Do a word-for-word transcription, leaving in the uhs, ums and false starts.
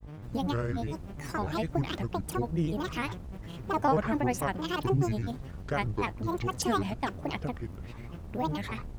ยังไงขอให้คุณอาจจะเป็นโชคดีนะคะแล้วก็ทางบริษัทนะคะท่านผู้การแบบยังชดเชยให้กับคุณอาจจะด้วยนะคะ